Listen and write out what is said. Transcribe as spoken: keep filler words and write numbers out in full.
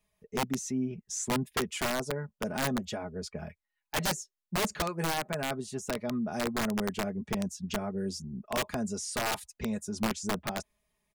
A B C slim fit trouser, but I'm a joggers guy. I just, once COVID happened, I was just like, I'm, I want to wear jogging pants and joggers and all kinds of soft pants as much as I possibly